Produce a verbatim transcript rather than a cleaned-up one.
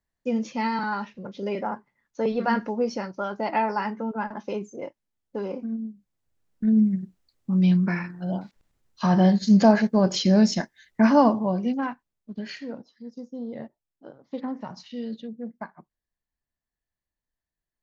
订签啊什么之类的，所以一般嗯不会选择在爱尔兰中转的飞机。对，嗯嗯，我明白了。好的，你倒是给我提了醒儿。然后我另外我的室友其实最近也呃非常想去就是法